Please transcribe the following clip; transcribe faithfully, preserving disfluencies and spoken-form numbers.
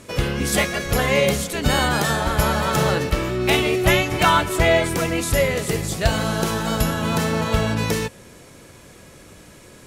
He's second place to none. Anything God says when He says it's done.